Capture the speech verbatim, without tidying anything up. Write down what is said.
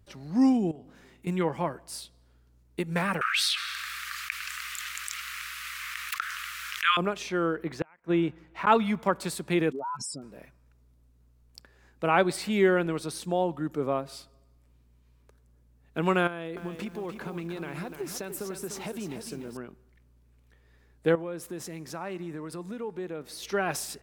rule in your hearts. It matters. Now, I'm not sure exactly how you participated last Sunday, but I was here and there was a small group of us. And when I when people were coming in, I had this sense there was this heaviness in the room. There was this anxiety, there was a little bit of stress